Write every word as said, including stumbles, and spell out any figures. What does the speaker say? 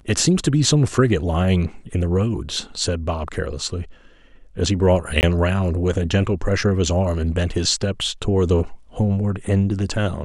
"It seems to be some frigate lying in the roads," said Bob carelessly, as he brought Anne round with a gentle pressure of his arm and bent his steps toward the homeward end of the town.